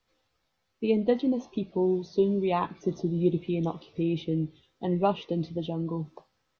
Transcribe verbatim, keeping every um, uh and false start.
The indigenous people soon reacted to the European occupation and rushed into the jungle.